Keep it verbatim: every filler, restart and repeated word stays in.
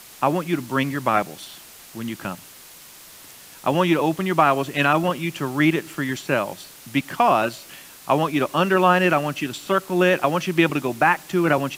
I want you to bring your Bibles when you come. I want you to open your Bibles, and I want you to read it for yourselves, because I want you to underline it. I want you to circle it. I want you to be able to go back to it. I want